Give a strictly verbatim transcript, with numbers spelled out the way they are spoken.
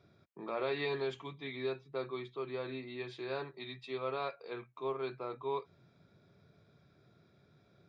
Garaien eskutik idatzitako historiari ihesean iritsi gara elkorretako eraikinera.